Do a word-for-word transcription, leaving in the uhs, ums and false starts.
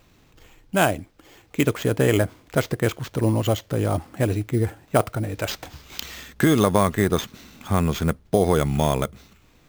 Näin. Kiitoksia teille tästä keskustelun osasta ja Helsinki jatkanee tästä. Kyllä vaan, kiitos Hannu sinne Pohjanmaalle.